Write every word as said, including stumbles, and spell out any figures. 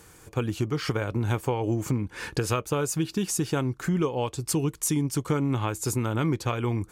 körperliche Beschwerden hervorrufen. Deshalb sei es wichtig, sich an kühle Orte zurückziehen zu können, heißt es in einer Mitteilung.